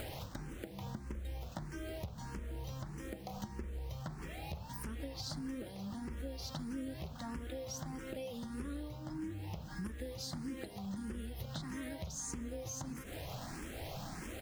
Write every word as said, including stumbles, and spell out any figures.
Fathers who and mothers who the daughters that they own, mothers who can leave a child to sing this song.